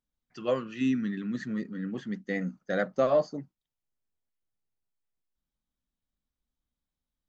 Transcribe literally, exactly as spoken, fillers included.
ببجي من الموسم من الموسم التاني، انت لعبتها اصلا؟